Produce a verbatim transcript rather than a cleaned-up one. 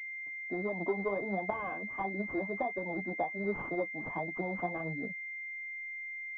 比如说你工作了一年半，他离职会再给你一笔百分之十的补偿，今天相当于。